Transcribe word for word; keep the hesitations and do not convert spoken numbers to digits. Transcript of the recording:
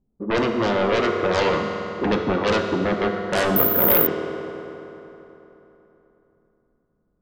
Los buenos nadadores se ahogan y los mejores pilotos caen del caballo.